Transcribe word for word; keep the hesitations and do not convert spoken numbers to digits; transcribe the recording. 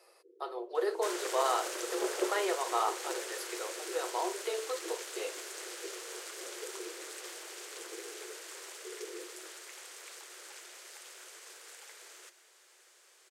あのオレゴンにはとても高い山があるんですけど、例えばマウンテンフットって